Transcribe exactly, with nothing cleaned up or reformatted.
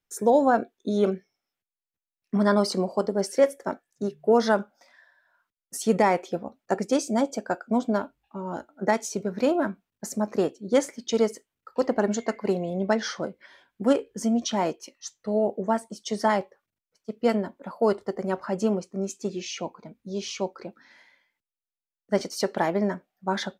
слово, и мы наносим уходовое средство, и кожа съедает его. Так здесь, знаете, как нужно э, дать себе время посмотреть. Если через какой-то промежуток времени, небольшой, вы замечаете, что у вас исчезает, постепенно проходит вот эта необходимость нанести еще крем, еще крем, значит, все правильно. Ваша